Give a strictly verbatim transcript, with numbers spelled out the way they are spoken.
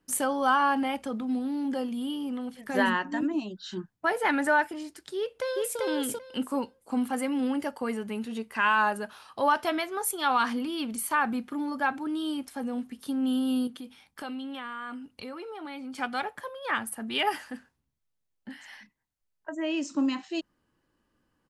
celular, né? Todo mundo ali, não fica junto. Exatamente. Pois é, mas eu acredito que tem sim em co- como fazer muita coisa dentro de casa, ou até mesmo assim ao ar livre, sabe? Ir pra um lugar bonito, fazer um piquenique, caminhar. Eu e minha mãe, a gente adora caminhar, sabia? Fazer isso com minha filha.